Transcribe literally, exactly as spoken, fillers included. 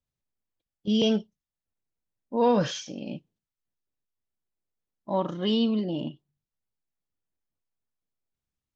Y en, uy, sí, horrible.